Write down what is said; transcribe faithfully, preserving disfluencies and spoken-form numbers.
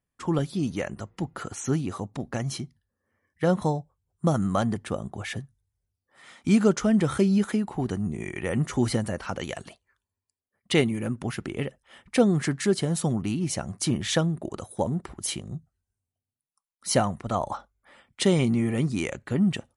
出了一眼的不可思议和不甘心，然后慢慢的转过身，一个穿着黑衣黑裤的女人出现在他的眼里。这女人不是别人，正是之前送李想进山谷的黄浦晴。想不到啊，这女人也跟着